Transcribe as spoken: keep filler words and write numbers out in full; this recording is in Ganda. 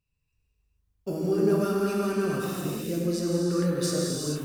Omwana wa muliraanwa waffe yaguze buddole busatu.